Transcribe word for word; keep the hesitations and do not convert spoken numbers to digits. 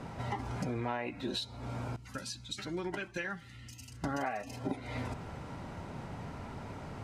We might just press it just a little bit there. All right.